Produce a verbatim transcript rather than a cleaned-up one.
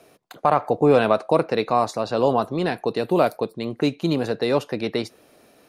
Paraku kujunevad korterikaaslase loomad minekud ja tulekud ning kõik inimesed ei oskagi teist